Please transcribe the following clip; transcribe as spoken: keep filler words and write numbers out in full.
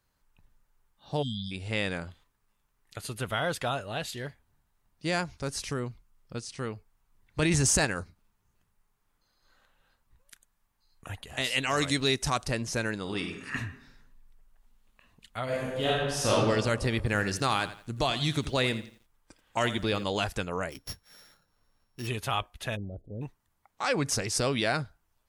Holy Hannah. That's what Tavares got last year. Yeah, that's true. That's true. But he's a center. I guess. And, and arguably right. a top ten center in the league. All right. Yeah. So whereas Artemi Panarin is not, but you could play him arguably on the left and the right. Is he a top ten left wing? I would say so, yeah.